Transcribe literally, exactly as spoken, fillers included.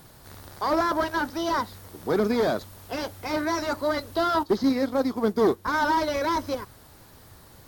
Hola, buenos días. Buenos días. ¿Es, es Radio Juventud? Sí, sí, es Radio Juventud. Ah, vale, gracias.